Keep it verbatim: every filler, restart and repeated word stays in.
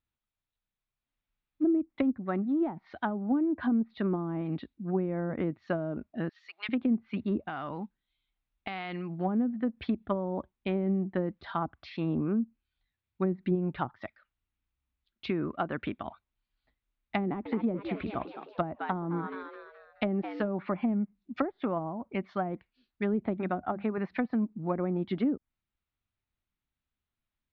Let me think one. Yes, uh, one comes to mind where it's a, a significant C E O, and one of the people in the top team was being toxic to other people. And actually, he had two people, but um, and so for him, first of all, it's like really thinking about, okay, with this person, what do I need to do?